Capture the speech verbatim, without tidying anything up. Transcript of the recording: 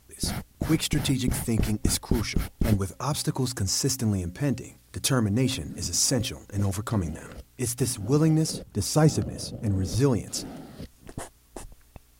Quick strategic thinking is crucial, and with obstacles consistently impending, determination is essential in overcoming them. It's this willingness, decisiveness, and resilience